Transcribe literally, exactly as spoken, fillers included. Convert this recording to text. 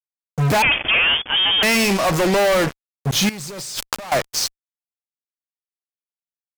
That is the name of the Lord Jesus Christ.